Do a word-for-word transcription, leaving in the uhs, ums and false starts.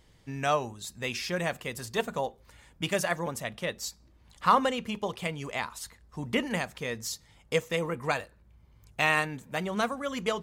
knows they should have kids is difficult because everyone's had kids. How many people can you ask who didn't have kids if they regret it? And then you'll never really be able